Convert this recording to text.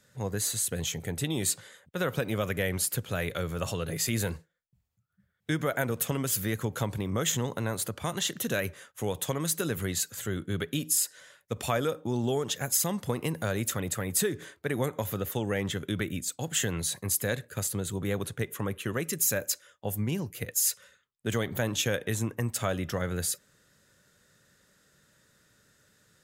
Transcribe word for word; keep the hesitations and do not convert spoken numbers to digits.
Well, this suspension continues, but there are plenty of other games to play over the holiday season. Uber and autonomous vehicle company Motional announced a partnership today for autonomous deliveries through Uber Eats. The pilot will launch at some point in early twenty twenty-two, but it won't offer the full range of Uber Eats options. Instead, customers will be able to pick from a curated set of meal kits. The joint venture isn't entirely driverless.